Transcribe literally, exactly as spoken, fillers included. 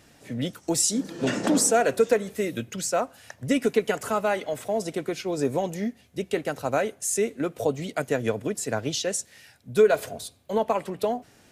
public aussi. Donc tout ça, la totalité de tout ça, dès que quelqu'un travaille en France, dès que quelque chose est vendu, dès que quelqu'un travaille, c'est le produit intérieur brut, c'est la richesse de la France. On en parle tout le temps.